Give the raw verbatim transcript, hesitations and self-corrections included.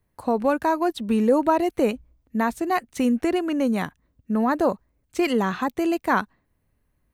ᱠᱷᱚᱵᱚᱨ ᱠᱟᱜᱚᱡᱽ ᱵᱤᱞᱟᱹᱣ ᱵᱟᱨᱮᱛᱮ ᱱᱟᱥᱮᱱᱟᱜ ᱪᱤᱱᱛᱟᱹ ᱨᱮ ᱢᱤᱱᱟᱹᱧᱟ ᱾ ᱱᱚᱶᱟ ᱫᱚ ᱪᱮᱫ ᱞᱟᱦᱟᱛᱮ ᱞᱮᱠᱟ